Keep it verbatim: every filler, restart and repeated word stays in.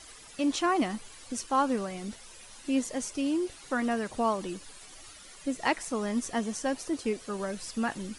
In China, his fatherland, he is esteemed for another quality, his excellence as a substitute for roast mutton.